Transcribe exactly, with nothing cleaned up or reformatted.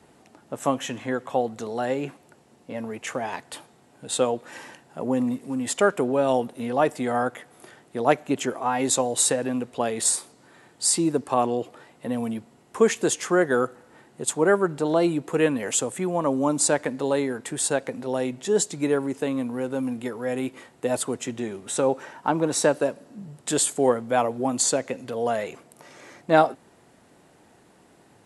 a function here called delay and retract. So uh, when, when you start to weld, you light the arc, you like to get your eyes all set into place, see the puddle, and then when you push this trigger, it's whatever delay you put in there. So if you want a one second delay or a two second delay just to get everything in rhythm and get ready, that's what you do. So I'm going to set that just for about a one second delay. Now,